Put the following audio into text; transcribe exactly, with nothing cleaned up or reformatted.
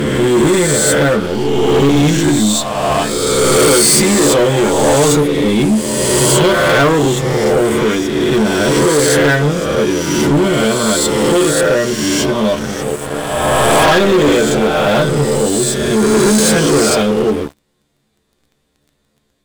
seven, seas on your halls of eight, what arrows over it in a natural experiment by your true analyze a full experiment you should not control. Finally, we have to add proposed in the central example of